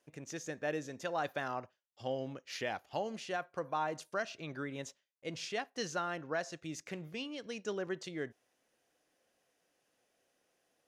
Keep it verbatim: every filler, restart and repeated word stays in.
consistent. That is until I found Home Chef. Home Chef provides fresh ingredients and chef-designed recipes conveniently delivered to your